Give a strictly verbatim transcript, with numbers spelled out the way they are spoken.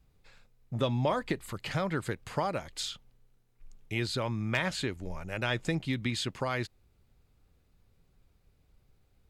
The market for counterfeit products is a massive one, and I think you'd be surprised